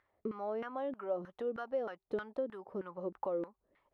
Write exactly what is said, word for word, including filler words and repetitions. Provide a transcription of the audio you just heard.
মই আমাৰ গ্ৰহটোৰ বাবে অত্যন্ত দুখ অনুভৱ কৰোঁ।